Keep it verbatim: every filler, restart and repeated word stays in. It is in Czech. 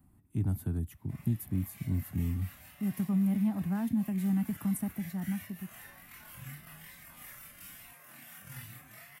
i na CDčku. Nic víc, nic méně. Je to poměrně odvážné, takže na těch koncertech žádná chyba.